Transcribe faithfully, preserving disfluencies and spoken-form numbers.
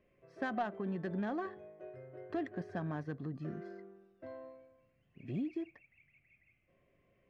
Собаку не догнала, только сама заблудилась. Видит,